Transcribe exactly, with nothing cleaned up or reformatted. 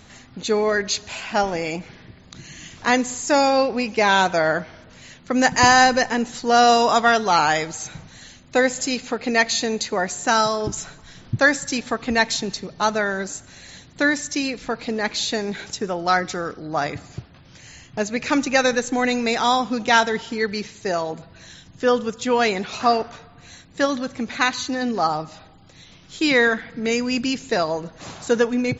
George Pelley. And so we gather from the ebb and flow of our lives, thirsty for connection to ourselves, thirsty for connection to others, thirsty for connection to the larger life. As we come together this morning, may all who gather here be filled, filled with joy and hope, filled with compassion and love. Here, may we be filled so that we may